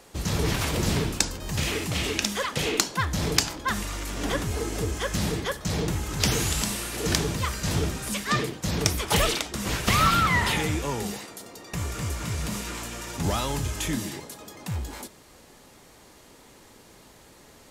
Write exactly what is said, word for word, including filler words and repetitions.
K O. Round two.